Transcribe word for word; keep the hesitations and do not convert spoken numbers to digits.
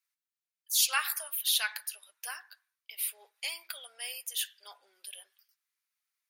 It slachtoffer sakke troch it dak en foel inkelde meters nei ûnderen.